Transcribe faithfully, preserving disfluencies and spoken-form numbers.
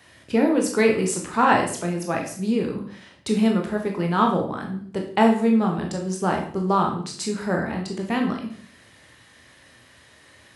Pierre was greatly surprised by his wife's view, to him a perfectly novel one, that every moment of his life belonged to her and to the family.